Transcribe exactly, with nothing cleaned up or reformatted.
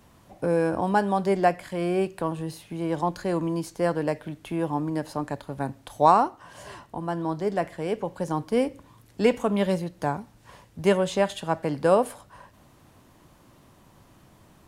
Euh, on m'a demandé de la créer quand je suis rentrée au ministère de la Culture en mille neuf cent quatre-vingt-trois. On m'a demandé de la créer pour présenter les premiers résultats des recherches sur appel d'offres